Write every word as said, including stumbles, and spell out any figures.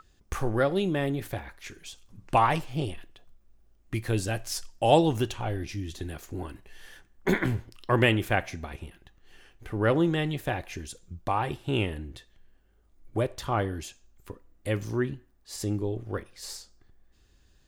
Pirelli manufactures by hand, because that's all of the tires used in F one are manufactured by hand. Pirelli manufactures by hand wet tires for every single race.